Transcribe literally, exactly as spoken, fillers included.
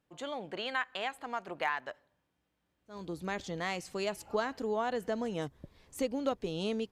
de Londrina esta madrugada. A ação dos marginais foi às quatro horas da manhã. Segundo a P M,